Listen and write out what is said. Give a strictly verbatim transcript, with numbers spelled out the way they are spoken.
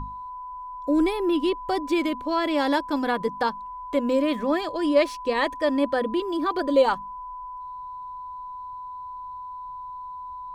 उ'नें मिगी भज्जे दे फुहारे आह्‌ला कमरा दित्ता ते मेरे रोहें होइयै शकैत करने पर बी निं हा बदलेआ।